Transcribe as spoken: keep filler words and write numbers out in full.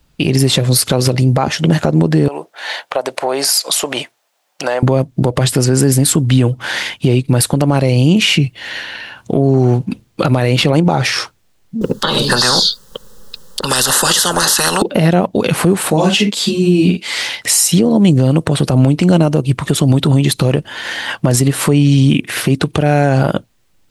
E eles deixavam os escravos ali embaixo do mercado modelo para depois subir, né? Boa, boa parte das vezes eles nem subiam. E aí, mas quando a maré enche, o, a maré enche lá embaixo. Entendeu? Mas o Forte São Marcelo era, foi o forte que, se eu não me engano, posso estar muito enganado aqui porque eu sou muito ruim de história, mas ele foi feito para